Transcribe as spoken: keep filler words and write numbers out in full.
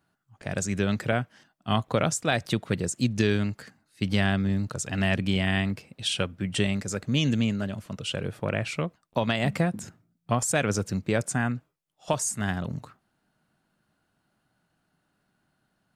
akár az időnkre, akkor azt látjuk, hogy az időnk, figyelmünk, az energiánk és a büdzsénk, ezek mind-mind nagyon fontos erőforrások, amelyeket a szervezetünk piacán használunk.